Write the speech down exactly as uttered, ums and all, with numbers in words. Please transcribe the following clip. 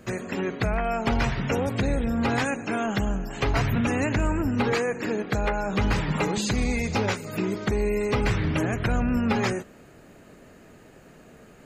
देखता हूँ तो फिर मैं कहाँ अपने गम देखता हूँ, खुशी जब भी तेरी मैं कम